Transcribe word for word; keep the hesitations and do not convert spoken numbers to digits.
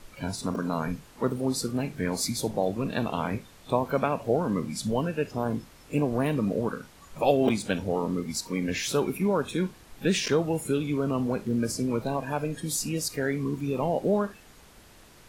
Cast number nine, where the voice of Night Vale, Cecil Baldwin, and I talk about horror movies, one at a time, in a random order. I've always been horror movie squeamish, so if you are too, this show will fill you in on what you're missing without having to see a scary movie at all, or